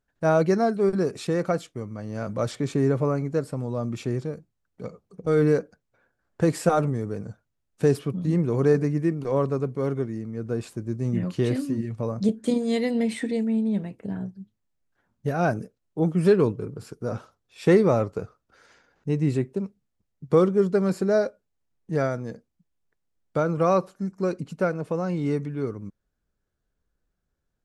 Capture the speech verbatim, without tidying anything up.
Ya genelde öyle şeye kaçmıyorum ben ya. Başka şehire falan gidersem olan bir şehre ya öyle pek sarmıyor beni. Fast food Hı. yiyeyim de oraya da gideyim de orada da burger yiyeyim ya da işte dediğin gibi Yok K F C canım. yiyeyim falan. Gittiğin yerin meşhur yemeğini yemek lazım. Yani o güzel oluyor mesela. Şey vardı. Ne diyecektim? Burger'da mesela yani ben rahatlıkla iki tane falan yiyebiliyorum.